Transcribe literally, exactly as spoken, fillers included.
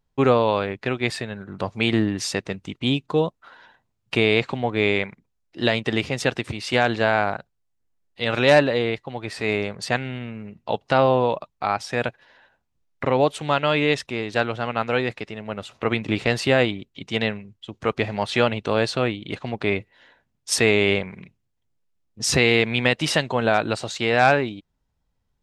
Puro, eh, creo que es en el dos mil setenta y pico, que es como que la inteligencia artificial ya, en realidad eh, es como que se, se han optado a hacer robots humanoides que ya los llaman androides, que tienen, bueno, su propia inteligencia y, y tienen sus propias emociones y todo eso, y, y es como que se, se mimetizan con la, la sociedad